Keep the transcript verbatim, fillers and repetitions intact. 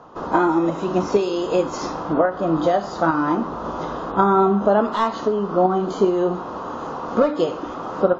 Um, if you can see, it's working just fine. Um, but I'm actually going to brick it for the